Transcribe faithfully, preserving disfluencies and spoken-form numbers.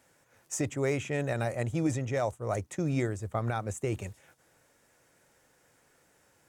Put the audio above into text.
situation, and I, and he was in jail for like two years, if I'm not mistaken.